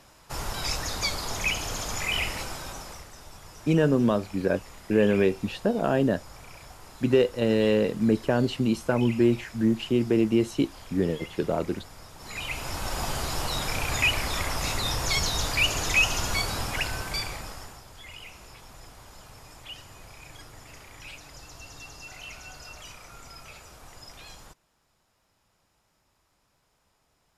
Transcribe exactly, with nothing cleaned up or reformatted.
İnanılmaz güzel renove etmişler. Aynen. Bir de e, mekanı şimdi İstanbul Büyük, Büyükşehir Belediyesi yönetiyor daha doğrusu.